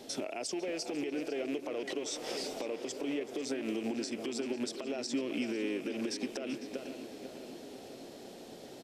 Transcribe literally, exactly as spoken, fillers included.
A su vez también entregando para otros, para otros proyectos en los municipios de Gómez Palacio y de, del Mezquital.